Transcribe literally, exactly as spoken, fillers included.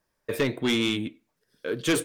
I think we, uh, just